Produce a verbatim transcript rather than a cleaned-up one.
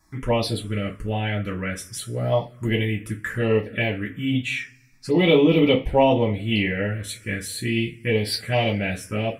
process we're going to apply on the rest as well. We're going to need to curve every each. So we got a little bit of problem here. As you can see, it is kind of messed up.